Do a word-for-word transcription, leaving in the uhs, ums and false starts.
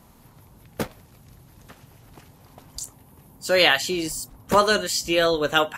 So yeah, she's brother to Steel without